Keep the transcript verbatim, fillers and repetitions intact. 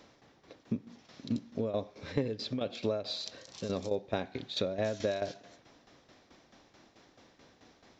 well, it's much less than a whole package. So I add that.